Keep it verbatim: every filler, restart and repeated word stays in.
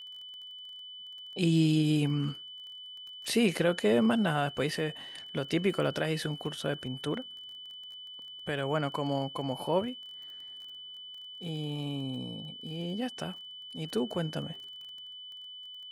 Y mm, sí, creo que más nada. Después hice lo típico, la otra vez hice un curso de pintura, pero bueno, como, como hobby. Y, y ya está. Y tú, cuéntame.